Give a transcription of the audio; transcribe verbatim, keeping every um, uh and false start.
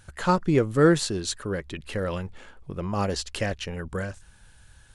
"A copy of verses," corrected Carolyn, with a modest catch in her breath.